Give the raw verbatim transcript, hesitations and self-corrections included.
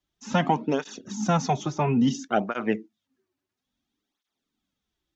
cinquante-neuf cinq cent soixante-dix à Bavay